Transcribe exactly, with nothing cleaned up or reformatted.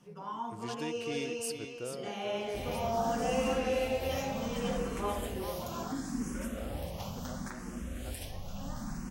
Виждайки света,